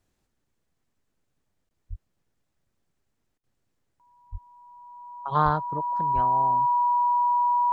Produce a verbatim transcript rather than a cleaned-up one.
아, 그렇군요.